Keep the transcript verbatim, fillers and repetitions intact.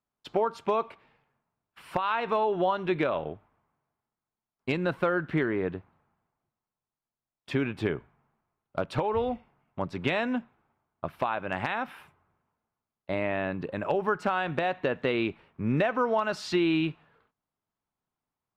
Sportsbook, five oh one to go in the third period, two to two. A total, once again, of five and a half, and an overtime bet that they never want to see